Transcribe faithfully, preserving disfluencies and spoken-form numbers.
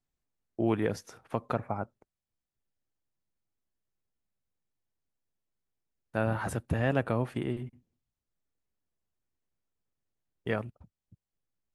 قول يا اسطى، فكر في حد. ده انا حسبتها لك اهو، في ايه؟ يلا.